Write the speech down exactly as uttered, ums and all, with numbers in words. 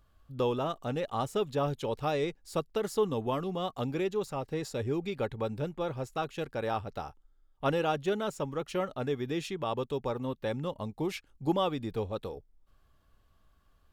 દૌલા અને આસફ જાહ ચોથાએ સત્તરસો નવ્વાણુંમાં અંગ્રેજો સાથે સહયોગી ગઠબંધન પર હસ્તાક્ષર કર્યા હતા અને રાજ્યના સંરક્ષણ અને વિદેશી બાબતો પરનો તેમનો અંકુશ ગુમાવી દીધો હતો.